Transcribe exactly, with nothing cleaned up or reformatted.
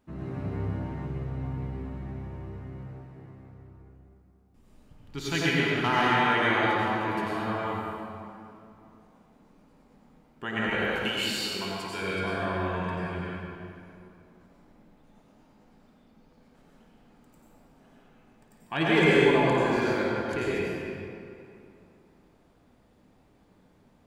The sinking of the night, bringing a bit of peace amongst the world. Ideally, when I was a kid,